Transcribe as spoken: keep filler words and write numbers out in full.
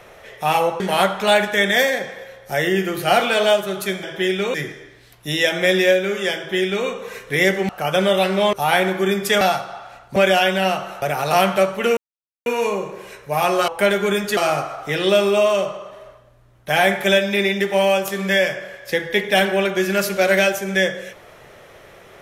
ఆ మాట్లాడితేనే ఐదు సార్లు వెళ్లాల్సి వచ్చింది. ఎంపీలు, ఈ ఎమ్మెల్యేలు, ఎంపీలు రేపు కథన రంగం ఆయన గురించే. మరి ఆయన మరి అలాంటప్పుడు వాళ్ళ అక్కడి గురించి ఇళ్లలో ట్యాంకులన్నీ నిండిపోవాల్సిందే, సెప్టిక్ ట్యాంక్ వాళ్ళకి బిజినెస్ పెరగాల్సిందే.